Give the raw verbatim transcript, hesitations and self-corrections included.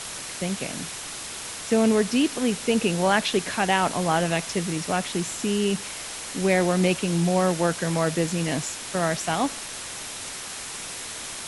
thinking. So when we're deeply thinking, we'll actually cut out a lot of activities. We'll actually see where we're making more work or more busyness for ourselves.